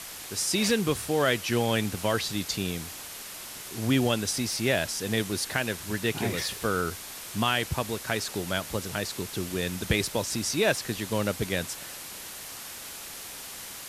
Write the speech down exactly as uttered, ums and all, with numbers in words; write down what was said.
The season before I joined the varsity team, we won the C C S, and it was kind of ridiculous nice. for my public high school, Mount Pleasant High School, to win the baseball C C S because you're going up against